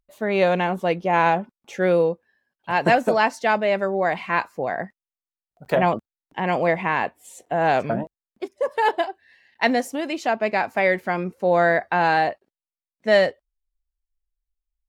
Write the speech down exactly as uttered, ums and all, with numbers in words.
for you. And I was like, yeah, true. Uh, that was the last job I ever wore a hat for. Okay. I don't, I don't wear hats. Um, okay. And the smoothie shop I got fired from for uh, the